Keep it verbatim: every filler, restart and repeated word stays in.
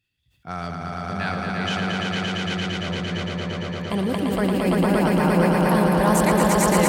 Um, the navigation. And I'm looking for you, but I'll start with